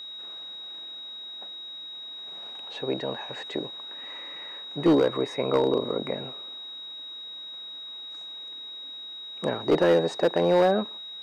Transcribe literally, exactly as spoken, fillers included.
so we don't have to do everything all over again. Now, did I overstep anywhere?